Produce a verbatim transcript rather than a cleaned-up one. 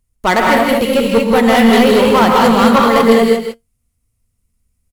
படத்திற்கு ticket book பண்ண விலை ரொம்ப அதிகமாக உள்ளது.